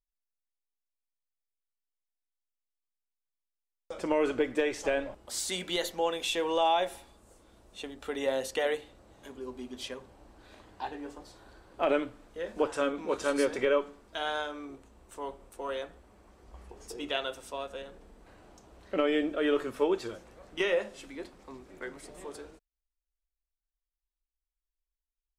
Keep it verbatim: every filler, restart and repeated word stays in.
Tomorrow's a big day, Sten. C B S Morning Show live. Should be pretty uh, scary. Hopefully it'll be a good show. Adam, your thoughts? Adam, yeah. What time? What time do you have to get up? Um, four four a m To be down there for five a m And are you are you looking forward to it? Yeah, should be good. I'm very much looking forward to it.